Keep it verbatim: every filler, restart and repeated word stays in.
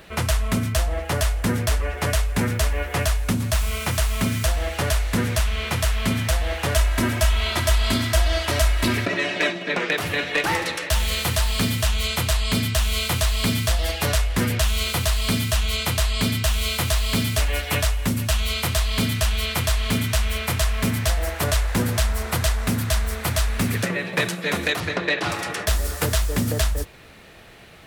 Step, step, step, step, step, step.